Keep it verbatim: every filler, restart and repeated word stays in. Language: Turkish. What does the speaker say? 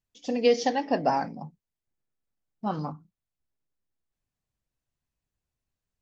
Üstünü geçene kadar mı? Tamam.